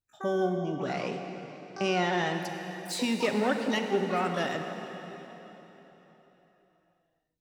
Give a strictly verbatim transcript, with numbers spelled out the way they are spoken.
whole new way. And to get more connected with Rhonda and